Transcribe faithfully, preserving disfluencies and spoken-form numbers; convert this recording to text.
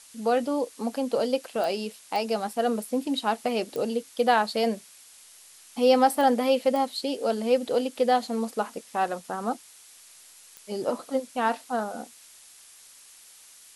برضه ممكن تقول لِك رأي في حاجة مثلًا، بس أنتِ مش عارفة هي بتقول لِك كده عشان هي مثلًا ده هيفيدها في شيء، والّا هي بتقول لِك كده عشان مصلحتِك فعلًا، فاهمة؟ الأخت أنتِ عارفة